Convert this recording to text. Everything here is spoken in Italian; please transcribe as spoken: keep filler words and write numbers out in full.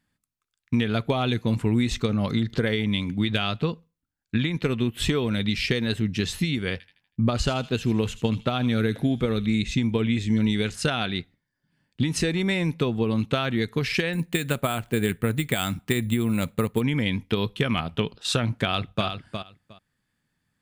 nella quale confluiscono il training guidato, l'introduzione di scene suggestive basate sullo spontaneo recupero di simbolismi universali, l'inserimento volontario e cosciente da parte del praticante di un proponimento chiamato Sankalpa.